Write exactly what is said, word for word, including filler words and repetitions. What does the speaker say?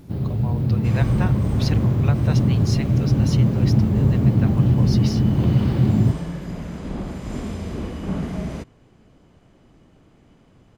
Como autodidacta, observó plantas e insectos haciendo estudios de metamorfosis.